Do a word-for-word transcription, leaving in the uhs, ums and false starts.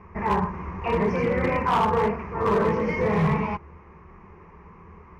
and the to the republic for which it stands,